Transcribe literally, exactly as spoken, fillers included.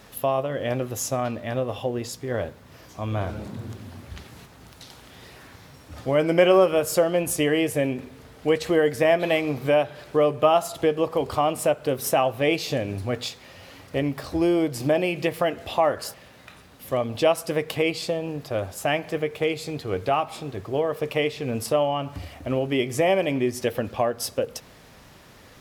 Father, and of the Son, and of the Holy Spirit. Amen. We're in the middle of a sermon series in which we're examining the robust biblical concept of salvation, which includes many different parts, from justification to sanctification to adoption to glorification and so on. And we'll be examining these different parts, but